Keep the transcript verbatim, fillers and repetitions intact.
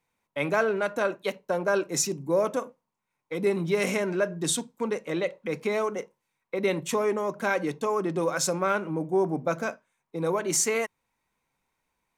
e ngal natal ƴettangal e sit gooto eɗen jehen ladde sukkunde e leɗɗe kewɗe eɗen coyno kaaƴe towde dow asaman mo goobu baka ina waɗi seeɗa